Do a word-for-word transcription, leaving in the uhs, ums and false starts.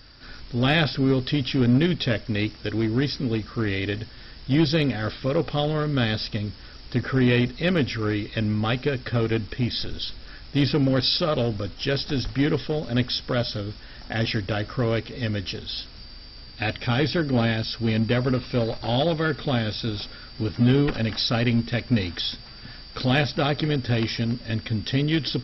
Last, we will teach you a new technique that we recently created using our photopolymer masking to create imagery in mica-coated pieces. These are more subtle but just as beautiful and expressive as your dichroic images. At Kaiser Glass, we endeavor to fill all of our classes with new and exciting techniques. Class documentation and continued support